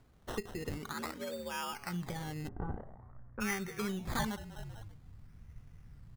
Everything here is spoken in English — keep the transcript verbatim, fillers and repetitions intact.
executing on it really well and done. Uh, and in kind of